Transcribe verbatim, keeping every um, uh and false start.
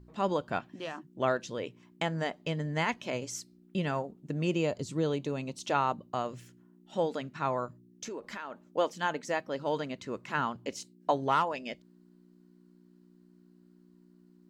Publica, yeah. largely. And, the, and in that case, you know, the media is really doing its job of holding power to account. Well, it's not exactly holding it to account. It's allowing it.